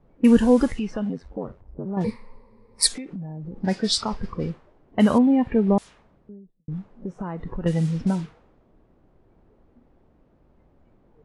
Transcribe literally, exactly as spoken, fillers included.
He would hold a piece on his fork for light, scrutinize it microscopically, and only after long deliberation decide to put it in his mouth.